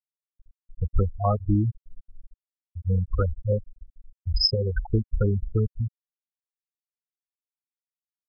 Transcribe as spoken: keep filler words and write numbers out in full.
I press R B, and then press X and set a quick play instruction.